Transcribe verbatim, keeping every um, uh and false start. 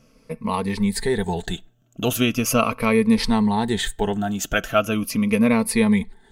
mládežníckej revolty. Dozviete sa, aká je dnešná mládež v porovnaní s predchádzajúcimi generáciami.